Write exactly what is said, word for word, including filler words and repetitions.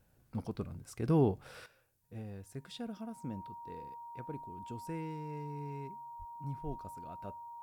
のことなんですけど、えー、セクシャルハラスメントってやっぱりこう女性にフォーカスが当たっ